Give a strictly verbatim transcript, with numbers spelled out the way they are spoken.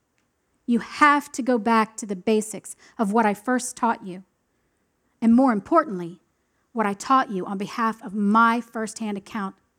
You have to go back to the basics of what I first taught you. And more importantly, what I taught you on behalf of my firsthand account